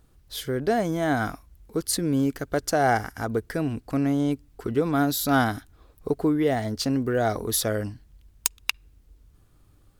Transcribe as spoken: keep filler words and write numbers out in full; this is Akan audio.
Sorodan a otumi kapata abakam kono kodwomanso a okowie a nkyene bere a osɔre no.